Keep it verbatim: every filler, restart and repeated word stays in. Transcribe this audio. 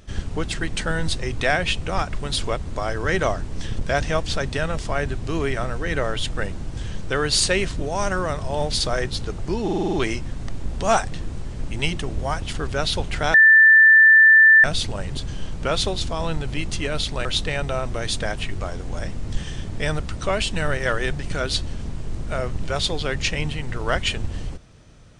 which returns a dashed dot when swept by radar. That helps identify the buoy on a radar screen. There is safe water on all sides of the buoy, but you need to watch for vessel traffic lanes. Vessels following the V T S lane are stand on by statute, by the way. And the precautionary area, because uh, vessels are changing direction,